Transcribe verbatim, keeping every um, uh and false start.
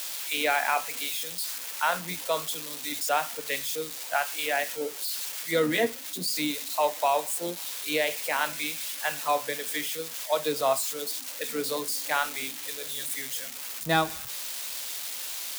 A I applications, and we come to know the exact potential that A I holds. We are yet to see how powerful A I can be and how beneficial or disastrous its results can be in the near future. Now,